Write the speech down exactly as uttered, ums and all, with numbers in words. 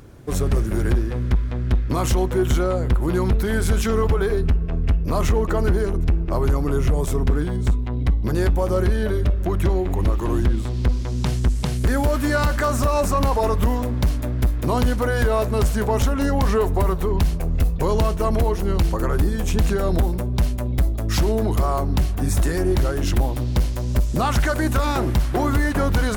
До дверей нашел пиджак, в нем тысячу рублей. Нашел конверт, а в нем лежал сюрприз. Мне подарили путевку на круиз. И вот я оказался на борту, но неприятности пошли уже в порту. Была таможня, пограничники, ОМОН, шум, гам, истерика и шмон. Наш капитан увидел три